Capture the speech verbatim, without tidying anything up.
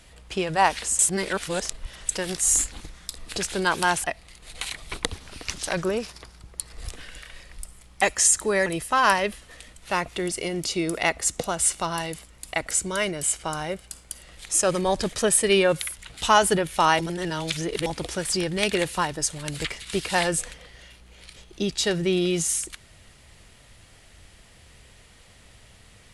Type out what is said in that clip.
P of X, snare foot, distance, just in that last, it's ugly. X squared twenty-five factors into x plus five, x minus five. So the multiplicity of positive five, and then the multiplicity of negative five is one, because each of these